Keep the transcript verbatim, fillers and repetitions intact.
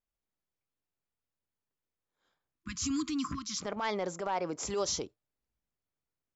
почему ты не хочешь нормально разговаривать с лешей